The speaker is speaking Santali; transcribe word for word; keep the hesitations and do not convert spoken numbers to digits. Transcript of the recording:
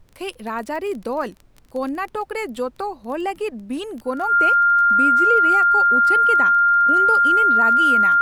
ᱵᱟᱠᱷᱮᱡ ᱨᱟᱡᱽᱟᱹᱨᱤ ᱫᱚᱞ ᱠᱚᱨᱱᱟᱴᱚᱠ ᱨᱮ ᱡᱚᱛᱚ ᱦᱚᱲ ᱞᱟᱹᱜᱤᱫ ᱵᱤᱱ ᱜᱚᱱᱚᱝ ᱛᱮ ᱵᱤᱡᱽᱞᱤ ᱨᱮᱭᱟᱜ ᱠᱚ ᱩᱪᱷᱟᱹᱱ ᱠᱮᱫᱟ ᱩᱱᱫᱚ ᱤᱧᱤᱧ ᱨᱟᱹᱜᱤ ᱮᱱᱟ ᱾